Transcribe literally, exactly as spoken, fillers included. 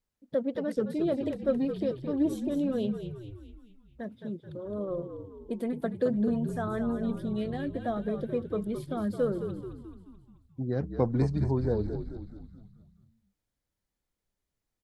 तभी तो मैं सोच रही हूँ अभी तक कभी क्यों पब्लिश क्यों नहीं हुई। तभी तो इतने पट्टू इंसान लिखेंगे ना किताबें तो फिर पब्लिश कहाँ से होगी। यार पब्लिश भी हो जाएगा।